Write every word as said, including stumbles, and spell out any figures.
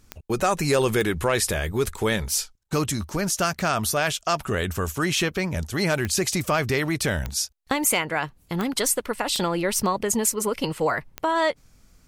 without the elevated price tag with Quince. Go to quince.com slash upgrade for free shipping and three sixty-five day returns. I'm Sandra, and I'm just the professional your small business was looking for. But